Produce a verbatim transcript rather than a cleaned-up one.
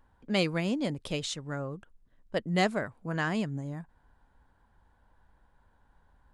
It may rain in Acacia Road, but never when I am there.